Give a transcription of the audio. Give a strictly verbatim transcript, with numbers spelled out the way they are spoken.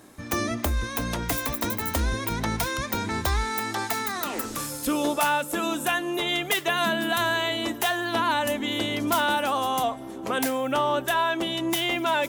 تو با سوزنی میدلای دلار بیمارو منون آدمی نیمه